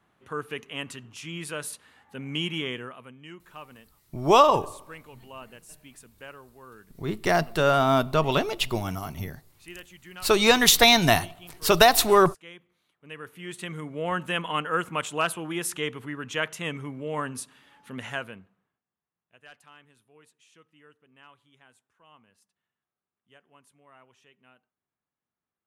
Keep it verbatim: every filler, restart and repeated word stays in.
perfect, and to Jesus, the mediator of a new covenant. Whoa! The sprinkled blood that speaks a better word. We got a uh, double image going on here. See that you do not so you understand that. So that's where... When they refused him who warned them on earth, much less will we escape if we reject him who warns from heaven. At that time his voice shook the earth, but now he has promised, yet once more I will shake not